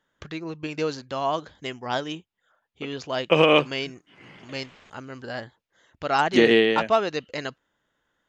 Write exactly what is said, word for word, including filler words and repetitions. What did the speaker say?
particularly being there was a dog named Riley. He was like uh-huh. the main, main. I remember that, but I didn't. Yeah, yeah, yeah. I probably did end up